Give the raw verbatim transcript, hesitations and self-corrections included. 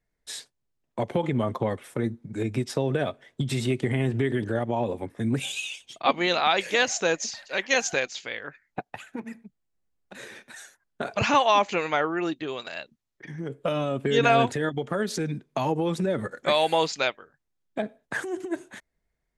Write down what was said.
Or Pokemon cards before they, they get sold out. You just yank your hands bigger and grab all of them and leave. I mean, I guess that's I guess that's fair. But how often am I really doing that? Uh, if you're You not a know, terrible person, almost never. almost never.